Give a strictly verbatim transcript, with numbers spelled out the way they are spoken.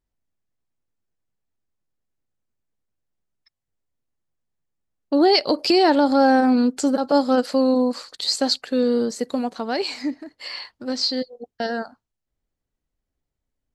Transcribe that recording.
Ouais, ok. Alors, euh, tout d'abord, euh, faut, faut que tu saches que c'est quoi mon travail. Bah, je suis, euh,